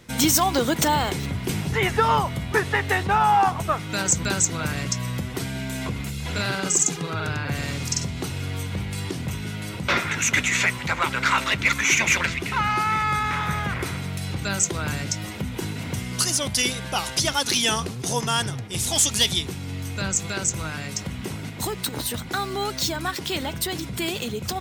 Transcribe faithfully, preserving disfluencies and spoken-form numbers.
dix ans de retard. dix ans? Mais c'est énorme! Buzz Buzzword. Buzzword. Tout ce que tu fais peut avoir de graves répercussions sur le futur. Ah! Buzzword. Présenté par Pierre-Adrien, Romane et François-Xavier. Buzz Buzzword. Retour sur un mot qui a marqué l'actualité et les tendances.